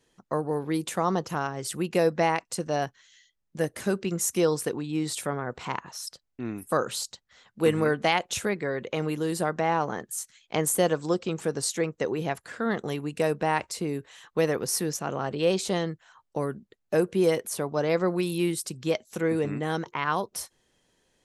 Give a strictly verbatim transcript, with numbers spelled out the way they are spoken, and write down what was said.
or we're re-traumatized, we go back to the the coping skills that we used from our past mm. first. When mm-hmm. we're that triggered and we lose our balance, instead of looking for the strength that we have currently, we go back to whether it was suicidal ideation or opiates or whatever we use to get through mm-hmm. and numb out